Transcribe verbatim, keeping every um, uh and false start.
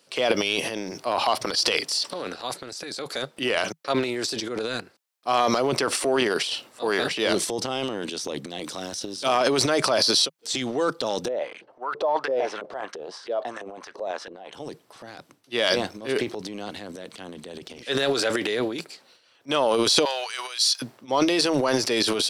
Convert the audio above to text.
Academy in uh, Hoffman Estates. Oh, in Hoffman Estates, okay. Yeah. How many years did you go to that? Um, I went there four years. Four okay. years, yeah. Was it full-time or just like night classes? Uh, it was night classes. So, so you worked all day? Worked all day. As an apprentice. Yep. And then went to class at night. Holy crap. Yeah. Yeah, most it, people do not have that kind of dedication. And that was every day a week? No, it was so, it was Mondays and Wednesdays was